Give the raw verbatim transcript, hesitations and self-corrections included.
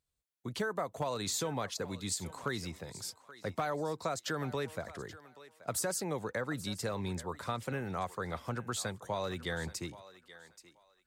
We care about quality so much that we do some crazy things, like buy a world-class German blade factory. Obsessing over every detail means we're confident in offering a one hundred percent quality guarantee.